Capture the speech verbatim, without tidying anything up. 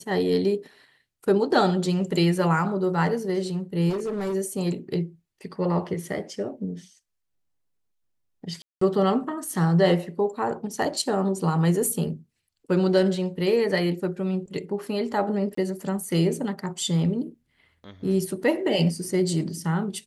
Aí ele foi mudando de empresa lá, mudou várias vezes de empresa, mas assim, ele, ele ficou lá o quê? Sete anos? Acho que voltou no ano passado, é, ficou quase uns sete anos lá, mas assim, foi mudando de empresa, aí ele foi para uma empresa, por fim ele estava numa empresa francesa, na Capgemini, Uhum. e super bem sucedido, sabe?